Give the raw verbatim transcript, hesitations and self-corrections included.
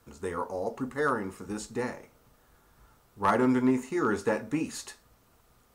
as they are all preparing for this day. Right underneath here is that beast.